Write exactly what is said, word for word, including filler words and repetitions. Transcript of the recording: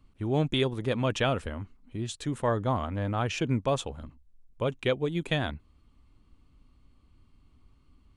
You won't be able to get much out of him. He's too far gone, and I shouldn't bustle him. But get what you can."